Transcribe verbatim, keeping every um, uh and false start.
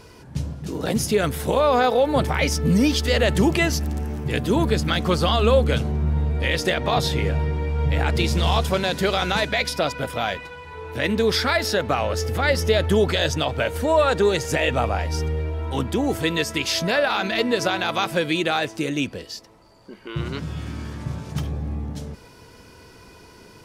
Du rennst hier im Fort herum und weißt nicht, wer der Duke ist? Der Duke ist mein Cousin Logan. Er ist der Boss hier. Er hat diesen Ort von der Tyrannei Baxters befreit. Wenn du Scheiße baust, weiß der Duke es noch, bevor du es selber weißt. Und du findest dich schneller am Ende seiner Waffe wieder, als dir lieb ist. Mhm.